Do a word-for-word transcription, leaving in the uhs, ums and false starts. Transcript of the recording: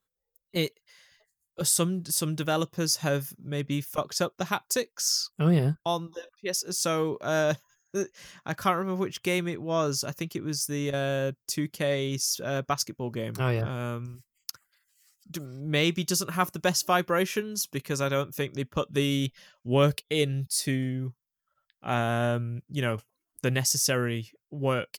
it some some developers have maybe fucked up the haptics. Oh yeah, on the P S. So uh, I can't remember which game it was. I think it was the uh, two K uh, basketball game. Oh yeah. Um, maybe doesn't have the best vibrations because I don't think they put the work into, um, you know, the necessary work